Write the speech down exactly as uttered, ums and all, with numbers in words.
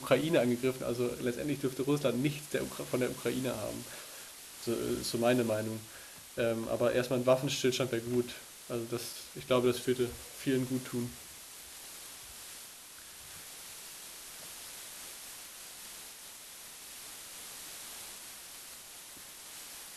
Ukraine angegriffen, also letztendlich dürfte Russland nichts der Ukra- von der Ukraine haben. So, so meine Meinung. Ähm, aber erstmal ein Waffenstillstand wäre gut. Also das, ich glaube, das würde vielen gut tun.